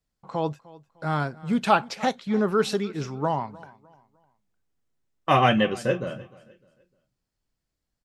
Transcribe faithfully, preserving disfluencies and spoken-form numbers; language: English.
called uh, Utah Tech University is wrong. Oh, I never said that.